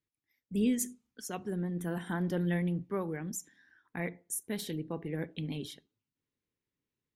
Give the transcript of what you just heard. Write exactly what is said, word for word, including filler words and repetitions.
These supplemental hands-on learning programs are especially popular in Asia.